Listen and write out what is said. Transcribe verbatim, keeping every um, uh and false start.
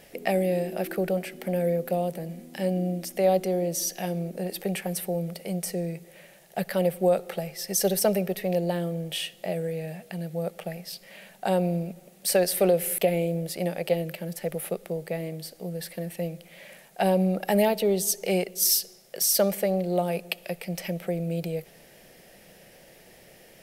area I've called Entrepreneurial Garden, and the idea is um, that it's been transformed into a kind of workplace. It's sort of something between a lounge area and a workplace. Um, so it's full of games, you know, again, kind of table football games, all this kind of thing. Um, and the idea is it's something like a contemporary media